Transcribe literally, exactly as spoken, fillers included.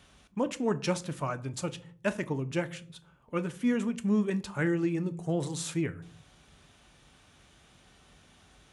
much more justified than such ethical objections, or the fears which move entirely in the causal sphere.